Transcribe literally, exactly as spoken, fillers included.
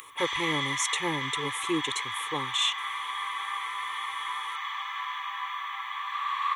Her paleness turned to a fugitive flush.